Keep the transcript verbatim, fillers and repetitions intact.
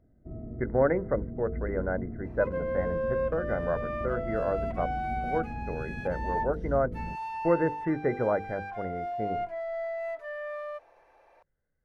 Good morning from Sports Radio ninety-three point seven The Fan in Pittsburgh. I'm Robert Thur. Here are the top sports stories that we're working on for this Tuesday, July tenth, twenty eighteen.